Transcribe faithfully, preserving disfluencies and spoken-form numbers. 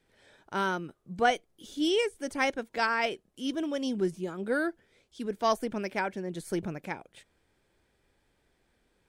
Um, but he is the type of guy, even when he was younger, he would fall asleep on the couch and then just sleep on the couch.